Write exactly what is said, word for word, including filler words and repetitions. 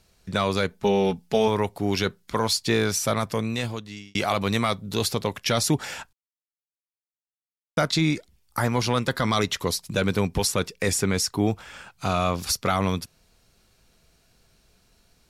naozaj po pol roku, že proste sa na to nehodí alebo nemá dostatok času. Stačí aj možno len taká maličkosť, dajme tomu poslať es em esku v správnom